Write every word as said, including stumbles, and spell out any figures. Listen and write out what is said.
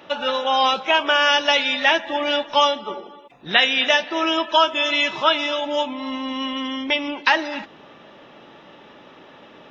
أدراك ما ليلة القدر ليلة القدر خير من ألف